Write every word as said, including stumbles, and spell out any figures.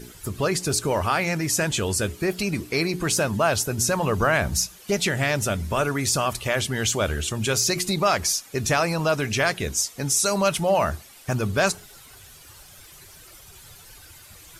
the place to score high-end essentials at fifty to eighty percent less than similar brands. Get your hands on buttery soft cashmere sweaters from just sixty bucks, Italian leather jackets, and so much more. And the best